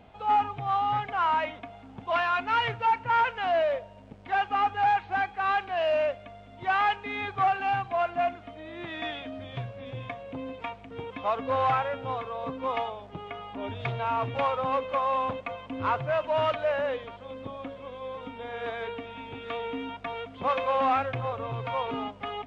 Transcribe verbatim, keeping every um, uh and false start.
ধর্ম নাই, দয়া নাই যেখানে, কে যাবে সেখানে, জ্ঞানী বলে বলেন স্বর্গ আর নরক করি না পরক, আছে বলে শুধু শুনেছি। স্বর্গ আর নরক